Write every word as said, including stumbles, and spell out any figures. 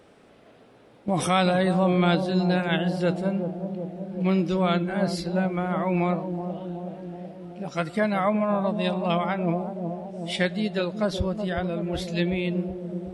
وقال أيضا: ما زلنا أعزة منذ أن أسلم عمر. لقد كان عمر رضي الله عنه شديد القسوة على المسلمين